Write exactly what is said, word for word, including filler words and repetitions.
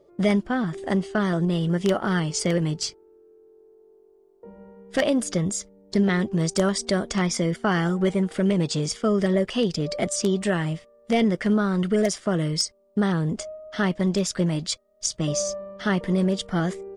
then path and file name of your I S O image. For instance, to mount M O S D O S.iso file within From Images folder located at C drive, then the command will as follows: mount hyphen disk image space hyphen image path